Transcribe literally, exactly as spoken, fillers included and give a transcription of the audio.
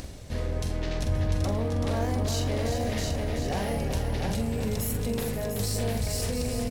On my chair, like, do you think I'm sexy?